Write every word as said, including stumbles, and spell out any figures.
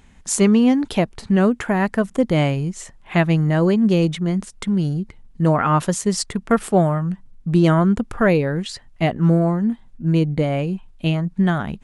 Simeon kept no track of the days, having no engagements to meet, nor offices to perform, beyond the prayers at morn, midday, and night.